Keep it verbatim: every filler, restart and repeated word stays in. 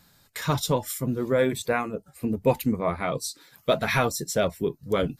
cut off from the road down at, from the bottom of our house, but the house itself w- won't